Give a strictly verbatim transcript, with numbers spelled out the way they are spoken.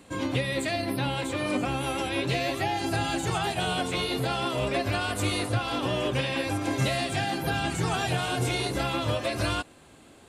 Dziecięca szuchaj, dziecięca szuchaj, raci za obiec, raci za obiec. Dziecięca szuchaj, raci za obiec, raci.